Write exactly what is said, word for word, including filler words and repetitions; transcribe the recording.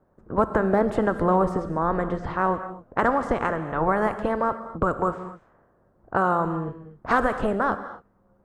with the mention of Lois's mom and just how, I don't want to say out of nowhere that came up, but with um, how that came up.